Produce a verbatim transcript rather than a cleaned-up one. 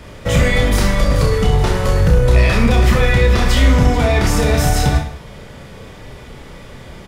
Dreams, and I pray that you exist.